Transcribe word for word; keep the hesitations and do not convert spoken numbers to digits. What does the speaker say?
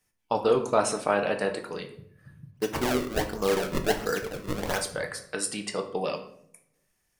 Although classified identically, the Blue locomotive differed in aspects as detailed below.